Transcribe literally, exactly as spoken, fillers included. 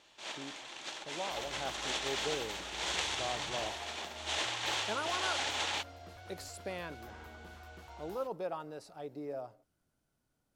keep the law. One has to obey God's law. And I want to expand a little bit on this idea